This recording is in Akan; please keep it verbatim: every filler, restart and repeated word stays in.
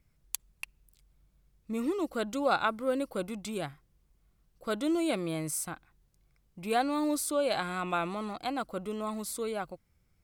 Mihunu kwadu a abere ne kwadu dua. Kwadu no yɛ mmiɛnsa. Dua no ahosuo yɛ ahabanmono ɛna kwadu no ahosuo yɛ akɔkɔɔ.